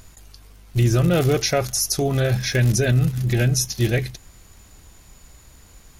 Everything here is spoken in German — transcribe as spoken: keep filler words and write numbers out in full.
Die Sonderwirtschaftszone Shenzhen grenzt direkt